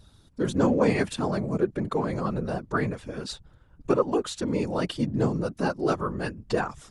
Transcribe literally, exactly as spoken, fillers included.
There's no way of telling what had been going on in that brain of his, but it looks to me like he'd known that that lever meant death.